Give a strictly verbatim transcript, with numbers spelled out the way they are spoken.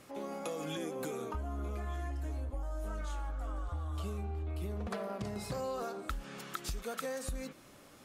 King, King promise. Oh, sugar cane sweet.